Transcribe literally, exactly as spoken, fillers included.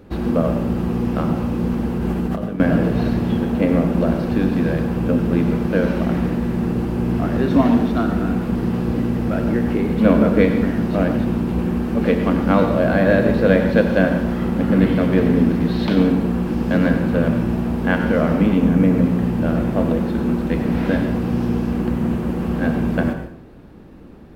Just about uh, other matters that came up last Tuesday that I don't believe were clarified. All right, as long as it's not uh, about your case. No, okay, all right. Okay, fine. I'll, I, as I said, I accept that. The condition I'll be able to meet with you soon, and that uh, after our meeting, I may make uh, public so it's taken then. That's fact.